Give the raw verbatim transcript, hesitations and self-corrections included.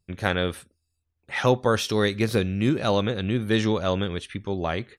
kind of help our story. It gives a new element, a new visual element, which people like.